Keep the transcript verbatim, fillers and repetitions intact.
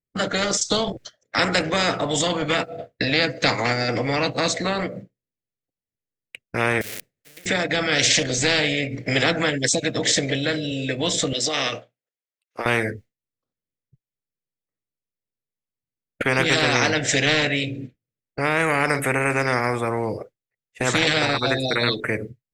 عندك يا اسطى، عندك بقى ابو ظبي بقى اللي هي بتاع الامارات اصلا. ايوه. فيها جامع الشيخ زايد من اجمل المساجد، اقسم بالله اللي بص اللي ظهر. ايوه. في هناك إيه فيها تاني؟ علم فراري. ايوه، عالم فراري ده انا عاوز اروح، عشان أنا بحب وفيها معبد الفراري وكده.